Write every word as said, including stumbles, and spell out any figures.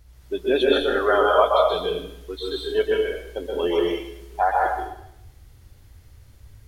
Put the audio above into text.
The district around Buxton was significantly active.